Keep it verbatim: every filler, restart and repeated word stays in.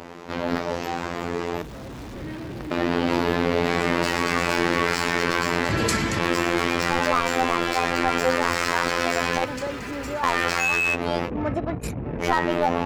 मुझे कुछ शादी करना